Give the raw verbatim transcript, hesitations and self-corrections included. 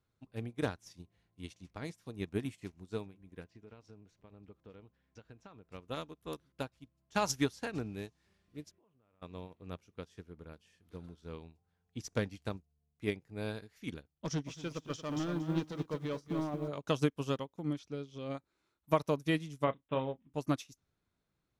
emigracji. Jeśli Państwo nie byliście w Muzeum Emigracji, to razem z Panem Doktorem zachęcamy, prawda? Bo to taki czas wiosenny, więc można rano na przykład się wybrać do muzeum i spędzić tam piękne chwile. Oczywiście, Oczywiście zapraszamy, zapraszamy nie tylko wiosną, ale o każdej porze roku. Myślę, że warto odwiedzić, warto poznać historię.